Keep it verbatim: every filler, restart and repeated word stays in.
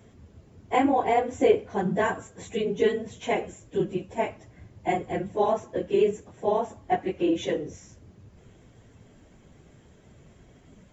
M O M said conducts stringent checks to detect and enforce against false applications.